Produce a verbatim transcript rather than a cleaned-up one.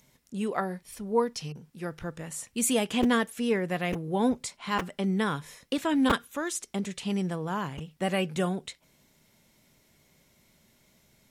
You are thwarting your purpose. You see, I cannot fear that I won't have enough if I'm not first entertaining the lie that I don't